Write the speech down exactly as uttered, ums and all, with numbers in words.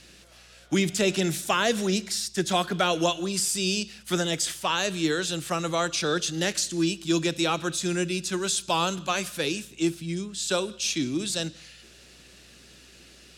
We've taken five weeks to talk about what we see for the next five years in front of our church. Next week, you'll get the opportunity to respond by faith if you so choose. And